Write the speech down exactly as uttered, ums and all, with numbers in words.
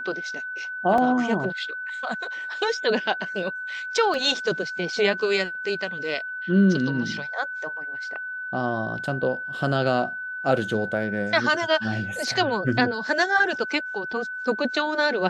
人でしたっけ？あの、悪役あの人。あの人が、あの、超いい人として主役をやっていたので、うんちょっと面白いなって思いました。ああ、ちゃんと鼻がある状態で見たこ鼻とが、ないですしかね。も、あの、鼻があると結構と特徴のある